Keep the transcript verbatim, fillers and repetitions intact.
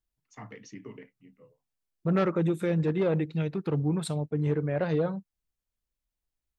sampai di situ deh gitu. Benar Kak Juven, jadi adiknya itu terbunuh sama penyihir merah yang